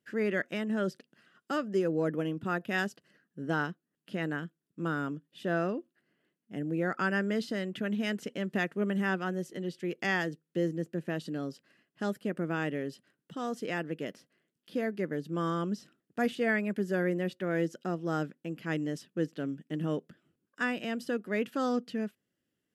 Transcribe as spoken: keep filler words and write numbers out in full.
creator and host of the award-winning podcast, The Canna Mom Show. And we are on a mission to enhance the impact women have on this industry as business professionals, healthcare providers, policy advocates, caregivers, moms, by sharing and preserving their stories of love and kindness, wisdom, and hope. I am so grateful to have